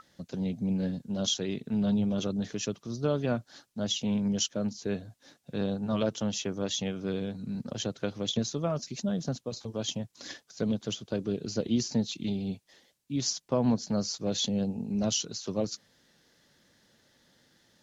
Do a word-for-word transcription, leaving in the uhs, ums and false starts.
Na terenie gminy naszej no nie ma żadnych ośrodków zdrowia. Nasi mieszkańcy no leczą się właśnie w ośrodkach właśnie suwalskich. No i w ten sposób właśnie chcemy też tutaj by zaistnieć i, i wspomóc nas właśnie nasz suwalski